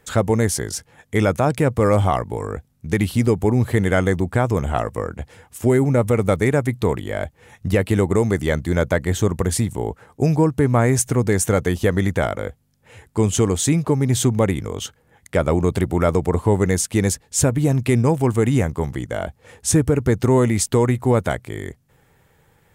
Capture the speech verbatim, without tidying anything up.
Japoneses, el ataque a Pearl Harbor, dirigido por un general educado en Harvard, fue una verdadera victoria, ya que logró mediante un ataque sorpresivo un golpe maestro de estrategia militar. Con solo cinco minisubmarinos, cada uno tripulado por jóvenes quienes sabían que no volverían con vida, se perpetró el histórico ataque.